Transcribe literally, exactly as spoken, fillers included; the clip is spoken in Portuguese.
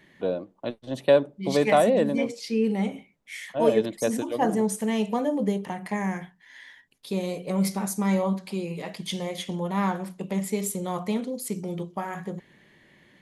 A gente quer A gente quer aproveitar se ele, né? divertir, né? É, Oi, eu a tô gente quer se precisando jogar. fazer uns trem. Quando eu mudei pra cá, que é, é um espaço maior do que a kitnet que eu morava, eu pensei assim, não, tendo um segundo quarto,